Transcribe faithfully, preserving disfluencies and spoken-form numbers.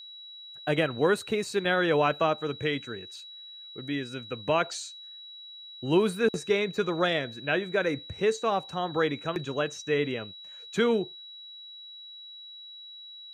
Again, worst case scenario I thought for the Patriots would be as if the Bucs lose this game to the Rams. Now you've got a pissed off Tom Brady coming to Gillette Stadium to